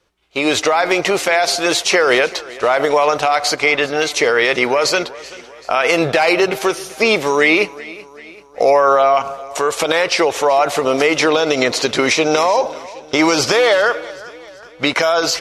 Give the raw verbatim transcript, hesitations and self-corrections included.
He was driving too fast in his chariot, driving while intoxicated in his chariot. He wasn't uh, indicted for thievery or uh, for financial fraud from a major lending institution. No, he was there because